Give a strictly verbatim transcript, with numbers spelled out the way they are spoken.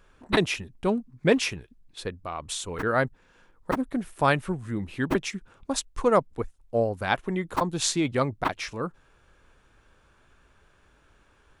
Mention it. Don't mention it, said Bob Sawyer. I'm rather confined for room here, but you must put up with all that when you come to see a young bachelor.